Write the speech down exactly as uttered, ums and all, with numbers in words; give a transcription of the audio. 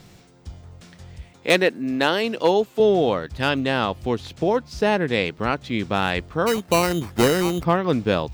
And at nine oh four, time now for Sports Saturday, brought to you by Prairie Farms Dairy in Carlinville.